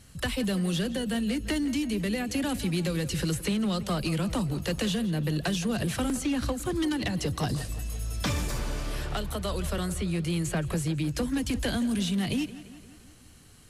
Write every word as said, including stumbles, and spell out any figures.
تحد مجددا للتنديد بالاعتراف بدولة فلسطين، وطائرته تتجنب الأجواء الفرنسية خوفا من الاعتقال. القضاء الفرنسي يدين ساركوزي بتهمة التآمر الجنائي